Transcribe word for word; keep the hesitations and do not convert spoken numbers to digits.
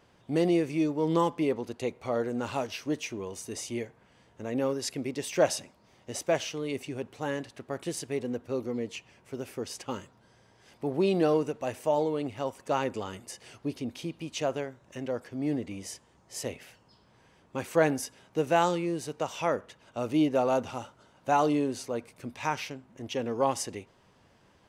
Many of you will not be able to take part in the Hajj rituals this year, and I know this can be distressing, especially if you had planned to participate in the pilgrimage for the first time. But we know that by following health guidelines, we can keep each other and our communities safe. My friends, the values at the heart of Eid al-Adha, values like compassion and generosity,